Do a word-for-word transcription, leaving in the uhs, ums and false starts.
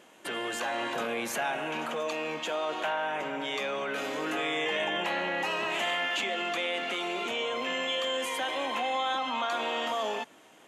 Dù rằng thời gian không cho ta nhiều lưu luyến, chuyện về tình yêu như sắc hoa mang màu.